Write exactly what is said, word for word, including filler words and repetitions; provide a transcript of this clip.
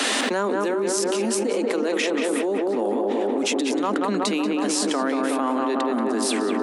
Now, there is scarcely a collection of folklore which does not contain a story founded on this route.